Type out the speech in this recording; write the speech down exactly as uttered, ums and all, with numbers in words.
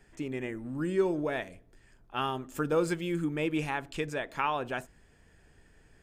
in a real way. Um, for those of you who maybe have kids at college, I